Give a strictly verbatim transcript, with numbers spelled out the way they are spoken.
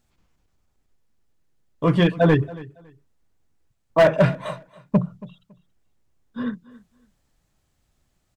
Ok, allez. Ouais.